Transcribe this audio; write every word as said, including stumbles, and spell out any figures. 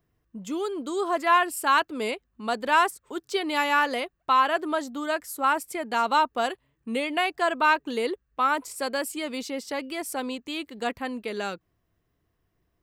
जून दू हजार सात मे मद्रास उच्च न्यायालय पारद मजदूरक स्वास्थ्य दावा पर निर्णय करबाक लेल पाँच सदस्यीय विशेषज्ञ समितिक गठन कयलक।